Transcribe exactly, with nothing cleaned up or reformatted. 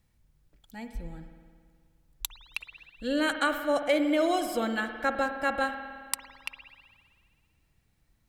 ninety-one. Lã afɔ enewo zɔna kabakaba.